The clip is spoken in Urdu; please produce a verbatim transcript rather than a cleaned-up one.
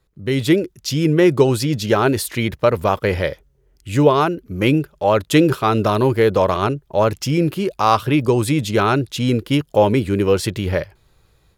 بیجنگ، چین میں گؤزیجیان اسٹریٹ پر واقع ہے، یوآن، منگ اور چنگ خاندانوں کے دوران اور چین کی آخری گؤزیجیان چین کی قومی یونیورسٹی ہے۔